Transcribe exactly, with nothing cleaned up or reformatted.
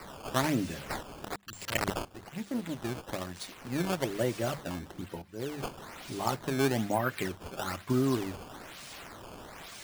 grinder. Okay. If you can do gift cards, you have a leg up on people. There's lots of little markets, uh, breweries